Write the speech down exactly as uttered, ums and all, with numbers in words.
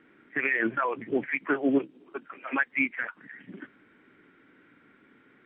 sebenza ukufika ukuthatha amatitsha